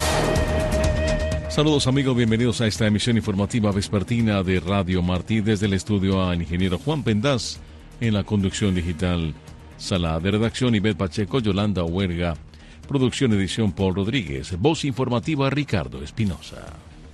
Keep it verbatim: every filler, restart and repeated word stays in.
Saludos amigos, bienvenidos a esta emisión informativa vespertina de Radio Martí. Desde el estudio al ingeniero Juan Pendaz, en la conducción digital, sala de redacción Ivette Pacheco, Yolanda Huerga, producción edición Paul Rodríguez, voz informativa Ricardo Espinosa.